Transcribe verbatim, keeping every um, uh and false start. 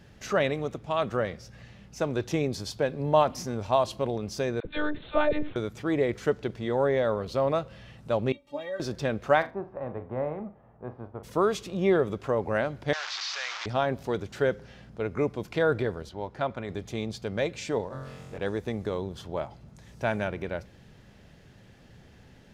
training with the Padres. Some of the teens have spent months in the hospital and say that they're excited for the three-day trip to Peoria, Arizona. They'll meet players, attend practice and a game. This is the first year of the program. Parents are staying behind for the trip, but a group of caregivers will accompany the teens to make sure that everything goes well. Time now to get us.